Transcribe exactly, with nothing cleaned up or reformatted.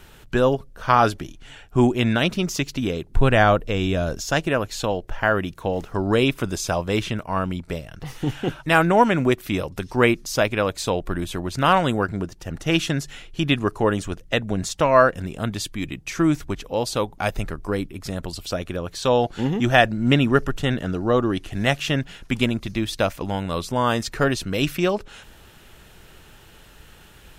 Bill Cosby, who in nineteen sixty-eight put out a uh, psychedelic soul parody called Hooray for the Salvation Army Band. Now, Norman Whitfield, the great psychedelic soul producer, was not only working with the Temptations, he did recordings with Edwin Starr and The Undisputed Truth, which also I think are great examples of psychedelic soul. Mm-hmm. You had Minnie Riperton and the Rotary Connection beginning to do stuff along those lines. Curtis Mayfield,